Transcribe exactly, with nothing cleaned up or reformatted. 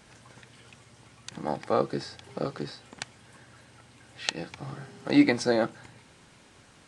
Come on, focus, focus. Shift bar. Oh, you can see them.